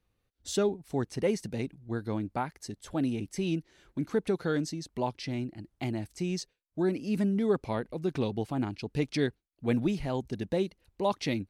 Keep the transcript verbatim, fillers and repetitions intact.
So for today's debate, we're going back to twenty eighteen when cryptocurrencies, blockchain and N F Ts were an even newer part of the global financial picture, when we held the debate, blockchain